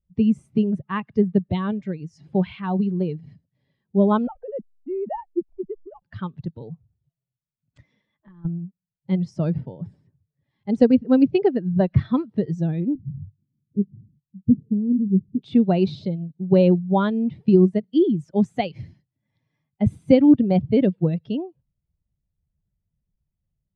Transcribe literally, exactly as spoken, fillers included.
these things act as the boundaries for how we live. Well, I'm not going to do that because it's not comfortable, um, and so forth. And so we, when we think of it, the comfort zone, it's defined as a situation where one feels at ease or safe, a settled method of working,